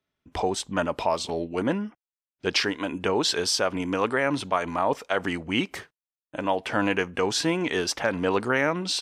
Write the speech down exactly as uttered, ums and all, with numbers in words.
postmenopausal women. The treatment dose is seventy milligrams by mouth every week. An alternative dosing is ten milligrams